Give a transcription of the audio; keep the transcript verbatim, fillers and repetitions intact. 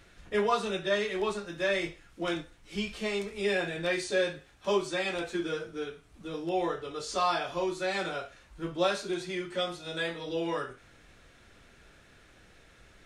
It wasn't a day, it wasn't the day when he came in and they said, Hosanna to the, the, the Lord, the Messiah. Hosanna, blessed is he who comes in the name of the Lord.